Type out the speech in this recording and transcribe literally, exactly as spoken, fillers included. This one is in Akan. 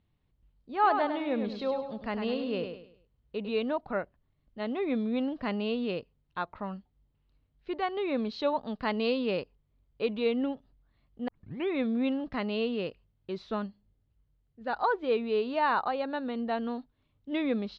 Yɛ ɔda no wiemhyew nkanee yɛ aduonu kor, na no wiemwin nkanee yɛ akron. Fida no wiemhyew nkanee yɛ aduonu, na no wiemwin nkanee yɛ esuon. Dza ɔdzi awiei a ɔyɛ Memenda no no wiemhyew